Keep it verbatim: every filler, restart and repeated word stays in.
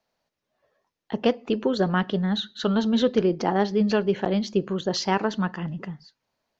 Aquest tipus de màquines són les més utilitzades dins els diferents tipus de serres mecàniques.